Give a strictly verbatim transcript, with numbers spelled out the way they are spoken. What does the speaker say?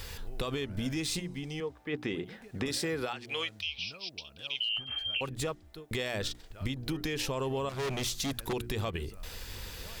তবে বিদেশি বিনিয়োগ পেতে দেশের রাজনৈতিক পর্যাপ্ত গ্যাস বিদ্যুতের সরবরাহ নিশ্চিত করতে হবে।